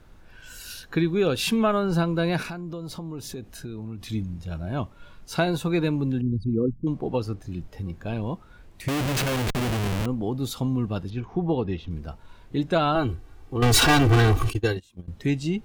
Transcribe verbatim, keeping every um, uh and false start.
그리고요, 십만 원 상당의 한돈 선물 세트 오늘 드리잖아요. 사연 소개된 분들 중에서 십 분 뽑아서 드릴 테니까요. 뒤에 사연 소개되면 모두 선물 받으실 후보가 되십니다. 일단 오늘 사연 보내는 분 기다리시면 되지?